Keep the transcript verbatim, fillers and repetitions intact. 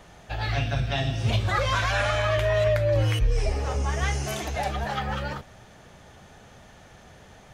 Katakan sih.